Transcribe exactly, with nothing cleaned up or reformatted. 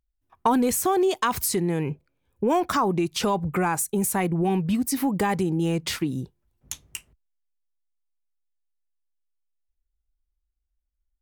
On a sunny afternoon, one cow dey chop grass inside one beautiful garden near tree.